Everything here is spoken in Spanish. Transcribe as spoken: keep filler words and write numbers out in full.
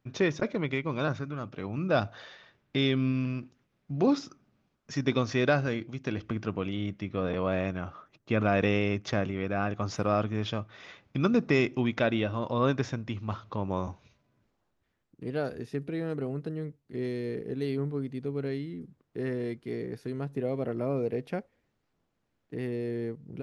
Che, ¿sabes que me quedé con ganas de hacerte una pregunta? Em, vos, si te considerás, de- viste, el espectro político de, bueno, izquierda, derecha, liberal, conservador, qué sé yo, ¿en dónde te ubicarías o, o dónde te sentís más cómodo? Mira, eh, siempre que me preguntan, yo eh, he leído un poquitito por ahí eh, que soy más tirado para el lado derecha. Eh,